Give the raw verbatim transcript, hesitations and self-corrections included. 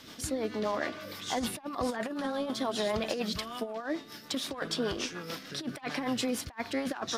ignored, and some eleven million children aged four to fourteen keep that country's factories operating.